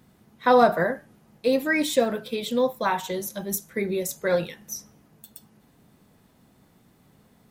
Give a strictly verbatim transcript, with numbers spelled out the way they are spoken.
However, Avery showed occasional flashes of his previous brilliance.